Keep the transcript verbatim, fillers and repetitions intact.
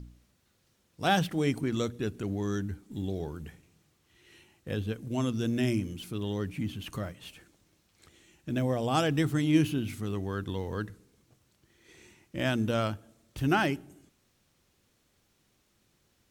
Last week we looked at the word Lord as one of the names for the Lord Jesus Christ. And there were a lot of different uses for the word Lord. And uh, tonight,